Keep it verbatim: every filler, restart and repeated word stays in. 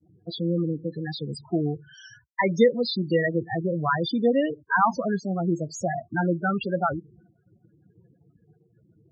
Russian women and thinking that shit was cool. I get what she did. I get, I get why she did it. I also understand why he's upset. Now the dumb shit about